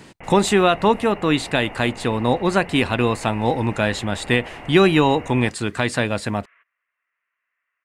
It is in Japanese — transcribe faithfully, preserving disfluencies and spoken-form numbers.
今週は東京都医師会会長の尾崎治夫さんをお迎えしまして、いよいよ今月開催が迫って